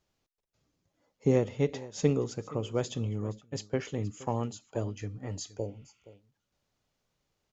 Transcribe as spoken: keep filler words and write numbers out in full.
He had hit singles across Western Europe, especially in France, Belgium and Spain.